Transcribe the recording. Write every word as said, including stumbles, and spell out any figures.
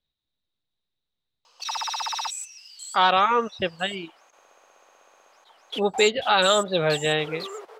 आराम से भाई, वो पेज आराम से भर जाएंगे।